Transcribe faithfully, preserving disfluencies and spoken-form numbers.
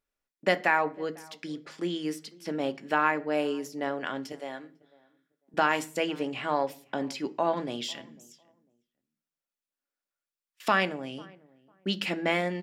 that thou wouldst be pleased to make thy ways known unto them, thy saving health unto all nations. Finally, we commend